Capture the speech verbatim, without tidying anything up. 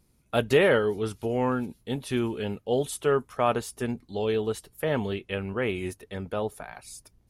Adair was born into an Ulster Protestant Loyalist family and raised in Belfast.